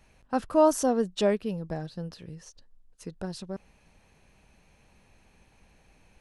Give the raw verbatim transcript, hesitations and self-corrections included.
Of course I was joking about interest.